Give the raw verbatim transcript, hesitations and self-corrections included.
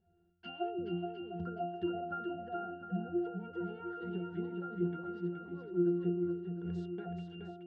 Respect.